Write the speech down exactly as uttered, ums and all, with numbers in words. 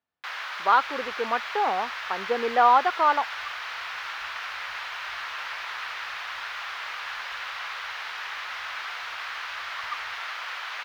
வாக்குறுதிக்கு மட்டும் பஞ்சமில்லாத காலம்.